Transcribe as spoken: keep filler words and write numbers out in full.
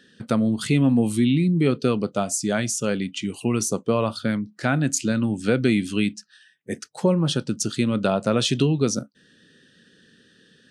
את המומחים המובילים ביותר בתעשייה הישראלית שיוכלו לספר לכם כאן אצלנו ובעברית את כל מה שאתם צריכים לדעת על השדרוג הזה.